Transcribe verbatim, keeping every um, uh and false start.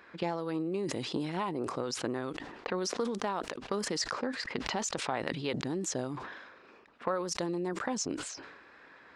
Galloway knew that he had enclosed the note. There was little doubt that both his clerks could testify that he had done so, for it was done in their presence.